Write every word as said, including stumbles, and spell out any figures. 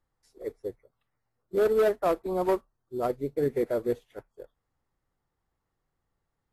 et cetera. Here we are talking about logical database structure.